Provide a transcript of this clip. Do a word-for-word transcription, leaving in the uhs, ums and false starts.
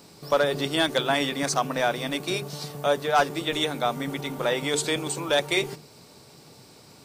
पर अजिहियां गल्लां जिहड़ियां सामने आ रही ने कि अज दी जिहड़ी हंगामी मीटिंग बुलाई गई उस दिन उसनूं लैके